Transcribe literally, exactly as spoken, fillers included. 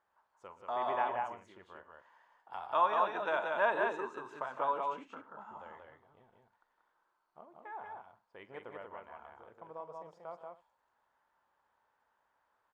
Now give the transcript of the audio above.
So maybe oh, that yeah, one's cheaper. cheaper. Uh, oh, yeah, look at that. that. Yeah, it is. It's, it's five dollars cheaper. cheaper. Wow. There, there you go. Yeah, yeah. Oh, yeah. So you can so get the red one now. Does it come with all the same stuff?